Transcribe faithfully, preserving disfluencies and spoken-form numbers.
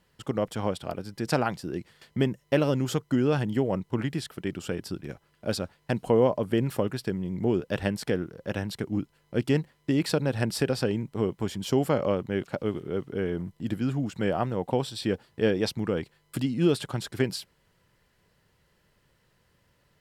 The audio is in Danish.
skulle den op til højesteret, og det, det tager lang tid, ikke? Men allerede nu så gøder han jorden politisk for det, du sagde tidligere. Altså, han prøver at vende folkestemningen mod, at han skal, at han skal ud. Og igen, det er ikke sådan, at han sætter sig ind på, på sin sofa og med, øh, øh, øh, i Det Hvide Hus med armene over korset og siger, jeg smutter ikke. Fordi i yderste konsekvens,